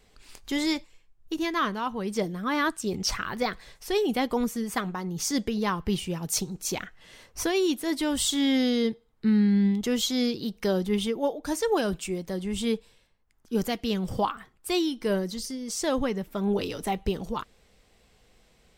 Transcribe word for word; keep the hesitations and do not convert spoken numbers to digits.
就是一天到晚都要回诊，然后要检查这样，所以你在公司上班，你势必要必须要请假，所以这就是嗯，就是一个就是我，可是我有觉得就是有在变化，这一个就是社会的氛围有在变化。